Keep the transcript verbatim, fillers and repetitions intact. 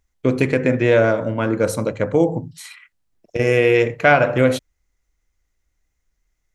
Eu tenho que atender a uma ligação daqui a pouco. É, cara, eu